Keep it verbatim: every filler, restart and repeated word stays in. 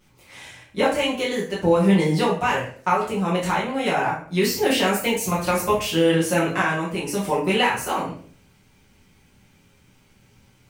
Jag tänker lite på hur ni jobbar. Allting har med timing att göra. Just nu känns det inte som att Transportstyrelsen är någonting som folk vill läsa om.